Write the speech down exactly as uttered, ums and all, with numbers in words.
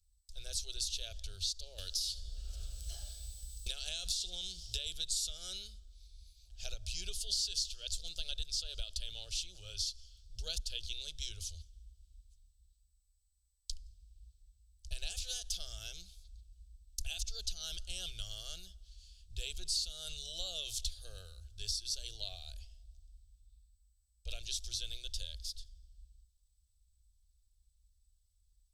And that's where this chapter starts. Now Absalom, David's son, had a beautiful sister. That's one thing I didn't say about Tamar. She was breathtakingly beautiful. And after that time, after a time, Amnon, David's son, loved her. This is a lie. But I'm just presenting the text.